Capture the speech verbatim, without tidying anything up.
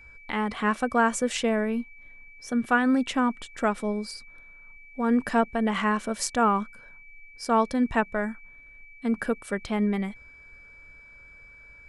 Add half a glass of sherry, some finely chopped truffles, one cup and a half of stock, salt and pepper, and cook for ten minutes.